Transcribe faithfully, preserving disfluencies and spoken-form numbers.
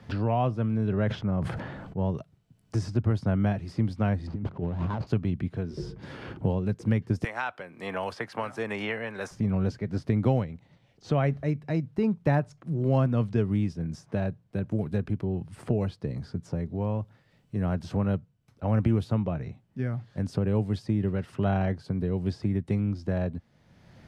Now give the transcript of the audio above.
draws them in the direction of, well, this is the person I met. He seems nice. He seems cool. It has to be because, well, let's make this thing happen. You know, six months in, a year in, let's, you know, let's get this thing going. So I, I, I think that's one of the reasons that, that, that people force things. It's like, well, you know, I just want to, I want to be with somebody. Yeah. And so they oversee the red flags and they oversee the things that